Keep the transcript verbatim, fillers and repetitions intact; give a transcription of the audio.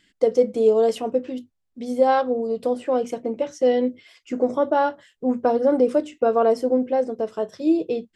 tu as peut-être des relations un peu plus bizarres ou de tensions avec certaines personnes, tu comprends pas. Ou par exemple, des fois, tu peux avoir la seconde place dans ta fratrie et